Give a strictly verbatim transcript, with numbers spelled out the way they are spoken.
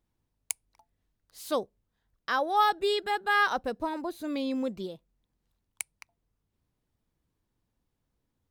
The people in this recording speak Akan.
So, awɔ bi bɛba ɔpɛpɔn bosome yi mu deɛ.